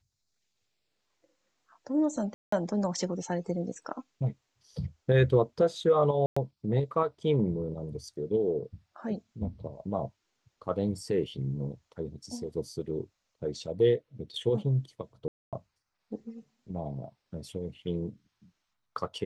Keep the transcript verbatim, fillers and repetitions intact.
友野さんってどんなお仕事されてるんですか？はい。えっと、私は、あの、メーカー勤務なんですけど、はい。なんか、まあ、家電製品の開発製造する会社で、えっと、商品企画と、まあ、商品化計